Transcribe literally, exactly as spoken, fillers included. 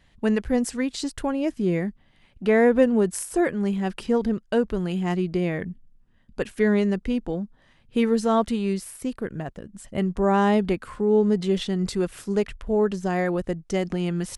When the prince reached his twentieth year, Garabin would certainly have killed him openly had he dared. But fearing the people, he resolved to use secret methods, and bribed a cruel magician to afflict poor Desire with a deadly and mysterious